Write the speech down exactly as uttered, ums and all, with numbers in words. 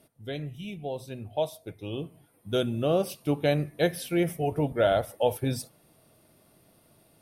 When he was in hospital, the nurse took an X-ray photograph of his